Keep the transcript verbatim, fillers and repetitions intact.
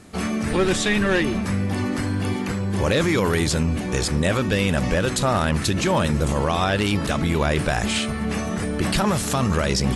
For the scenery. Whatever your reason, there's never been a better time to join the Variety W A Bash. Become a fundraising